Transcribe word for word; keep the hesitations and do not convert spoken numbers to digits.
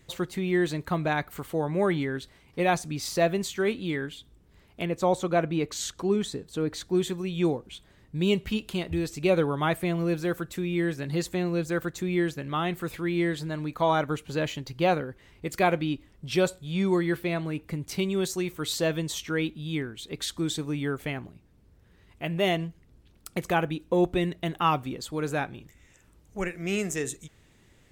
for two years and come back for four more years. It has to be seven straight years, and it's also got to be exclusive, so exclusively yours. Me and Pete can't do this together where my family lives there for two years, then his family lives there for two years, then mine for three years, and then we call adverse possession together. It's got to be just you or your family continuously for seven straight years, exclusively your family. And then it's got to be open and obvious. What does that mean? What it means is